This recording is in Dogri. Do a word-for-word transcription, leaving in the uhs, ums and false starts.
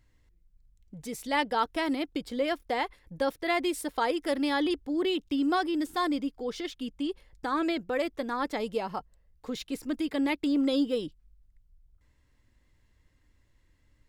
जिसलै गाह्कै ने पिछले हफ्तै दफतरै दी सफाई करने आह्‌ली पूरी टीमा गी नसाने दी कोशश कीती तां में बड़े तनाऽ च आई गेआ हा। खुशकिस्मती कन्नै टीम नेईं गेई।